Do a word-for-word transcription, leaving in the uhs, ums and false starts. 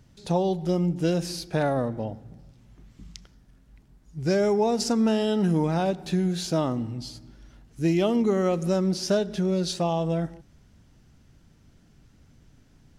told them this parable. There was a man who had two sons. The younger of them said to his father,